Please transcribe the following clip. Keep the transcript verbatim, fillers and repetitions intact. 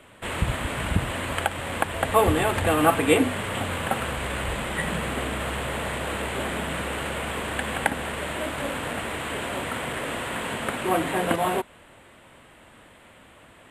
Oh, now it's going up again. Do you want to turn the light on?